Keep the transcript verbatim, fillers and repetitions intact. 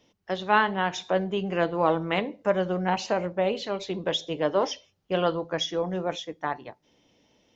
Es va anar expandint gradualment per a donar serveis als investigadors i a l'educació universitària.